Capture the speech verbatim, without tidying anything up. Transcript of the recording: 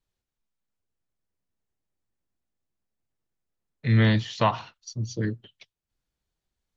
ماشي صح، سنسير.